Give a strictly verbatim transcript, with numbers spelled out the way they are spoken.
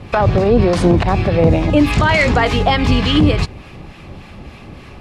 Outrageous and captivating. Inspired by the M T V hit